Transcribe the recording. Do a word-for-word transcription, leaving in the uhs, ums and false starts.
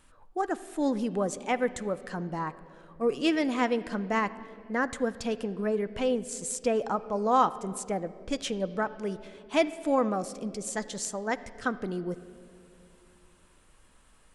What a fool he was ever to have come back, or even having come back, not to have taken greater pains to stay up aloft instead of pitching abruptly head foremost into such a select company with